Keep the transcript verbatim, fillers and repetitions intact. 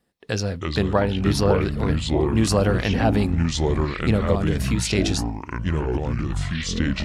as I've as been I writing a newsletter, newsletter, newsletter and having, newsletter and you know, gone to a few stages, you know, gone to a few stages.